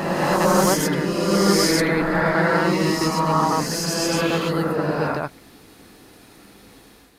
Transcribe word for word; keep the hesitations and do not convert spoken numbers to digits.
Western Illustrated are revisiting comics, especially from the Duck